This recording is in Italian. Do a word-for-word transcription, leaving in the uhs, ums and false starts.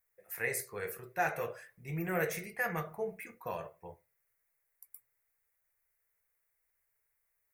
fresco e fruttato, di minore acidità ma con più corpo.